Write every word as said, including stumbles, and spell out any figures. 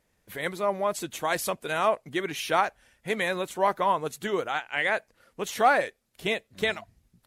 If Amazon wants to try something out and give it a shot, hey, man, let's rock on. Let's do it. I, I got – let's try it. Can't can't